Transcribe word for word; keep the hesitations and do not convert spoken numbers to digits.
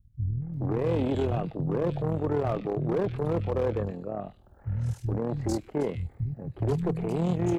왜 일을 하고 왜 공부를 하고 왜 돈을 벌어야 되는가? 우리는 지극히 기독교 개인주의